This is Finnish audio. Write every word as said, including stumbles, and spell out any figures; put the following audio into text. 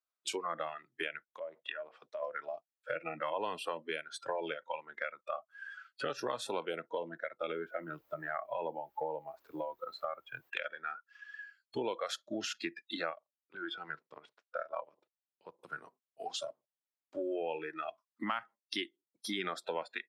Tsunoda on vienyt kaikki Alfa Taurilla, Fernando Alonso on vienyt Strollia kolme kertaa, George Russell on vienyt kolme kertaa Lewis Hamilton ja Albon kolmasti Logan Sargentia, eli nämä tulokaskuskit ja Lewis Hamilton sitten täällä ovat ottavina osapuolina. Mäkki kiinnostavasti